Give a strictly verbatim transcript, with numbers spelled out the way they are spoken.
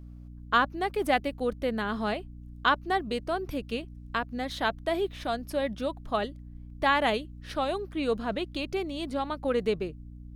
আপনাকে যাতে করতে না হয়, আপনার বেতন থেকে আপনার সাপ্তাহিক সঞ্চয়ের যোগফল তারাই স্বয়ংক্রিয়ভাবে কেটে নিয়ে জমা করে দেবে।